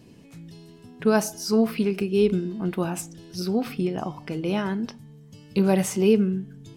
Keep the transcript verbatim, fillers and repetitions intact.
Du hast so viel gegeben und du hast so viel auch gelernt über das Leben,